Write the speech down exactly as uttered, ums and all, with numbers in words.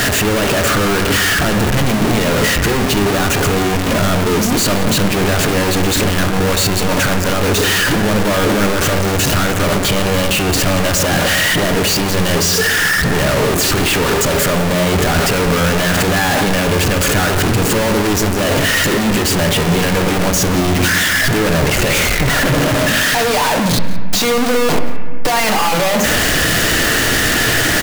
I feel like I've heard, uh, depending, you know, very geographically, um, some some geographic areas are just going to have more seasonal trends than others. One of our one of our friends is a photographer up in Canada, and she was telling us that yeah, their season is, you know, it's pretty short. It's like from May to October, and after that, you know, there's no photography. But for all the reasons that, that you just mentioned, you know, nobody wants to be doing anything. Oh yeah, June, July, and August.